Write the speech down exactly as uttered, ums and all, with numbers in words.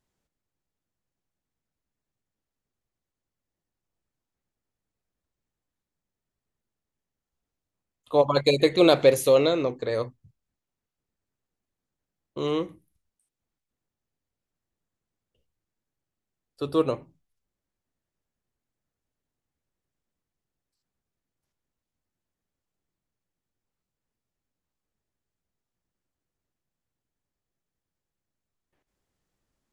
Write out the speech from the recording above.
Como para que detecte una persona, no creo. Mm, tu turno.